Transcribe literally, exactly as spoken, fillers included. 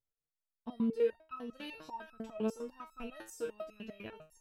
Om du aldrig har hört talas om det här fallet så råder jag dig att